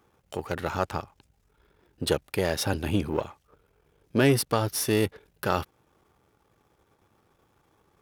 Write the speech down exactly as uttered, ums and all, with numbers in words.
کو کر رہا تھا، جبکہ ایسا نہیں ہوا۔ میں اس بات سے کافی